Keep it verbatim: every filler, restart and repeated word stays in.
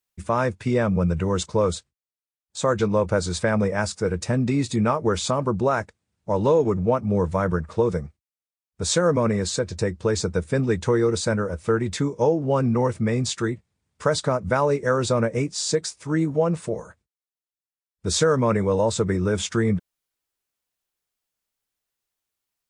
five p m when the doors close. Sergeant Lopez's family asks that attendees do not wear somber black, although would want more vibrant clothing. The ceremony is set to take place at the Findlay Toyota Center at thirty-two oh one North Main Street, Prescott Valley, Arizona eight six three one four. The ceremony will also be live-streamed